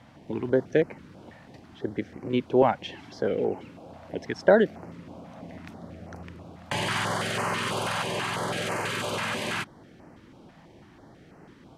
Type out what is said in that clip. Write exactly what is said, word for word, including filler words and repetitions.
a little bit thick. Should be neat to watch. So let's get started.